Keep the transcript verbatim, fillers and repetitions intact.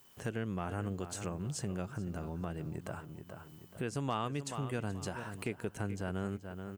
상태를 말하는 것처럼 생각한다고 말입니다. 그래서 마음이 청결한 자, 깨끗한 자는